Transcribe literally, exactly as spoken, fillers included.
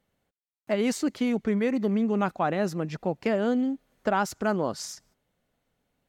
É isso que o primeiro domingo na quaresma de qualquer ano traz para nós.